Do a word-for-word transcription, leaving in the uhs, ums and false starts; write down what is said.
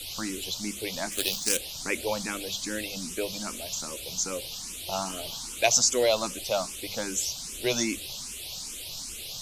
for you. It's just me putting effort into, right, going down this journey and building up myself. And so uh, that's a story I love to tell, because really